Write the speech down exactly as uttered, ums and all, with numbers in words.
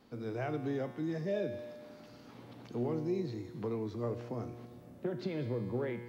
And it had to be up in your head. It wasn't easy, but it was a lot of fun. Your teams were great.